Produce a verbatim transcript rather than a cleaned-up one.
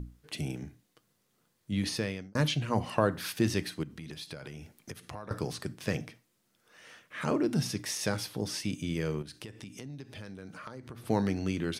team, you say, imagine how hard physics would be to study if particles could think. How do the successful C E Os get the independent, high-performing leaders